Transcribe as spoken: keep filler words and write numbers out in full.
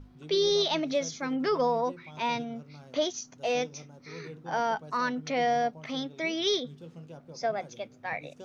copy images from Google and paste it uh, onto Paint three D. So let's get started.